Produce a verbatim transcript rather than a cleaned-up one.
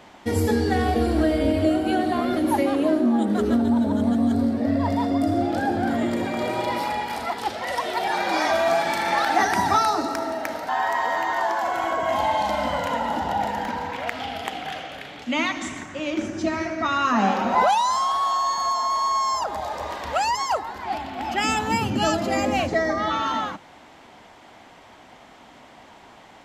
Next is chair five. Woo! Woo! Charlie, go Charlie! Chair five.